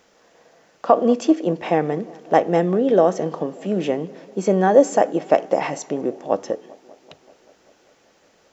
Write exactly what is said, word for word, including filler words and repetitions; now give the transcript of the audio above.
Cognitive impairment, like memory loss and confusion, is another side effect that has been reported.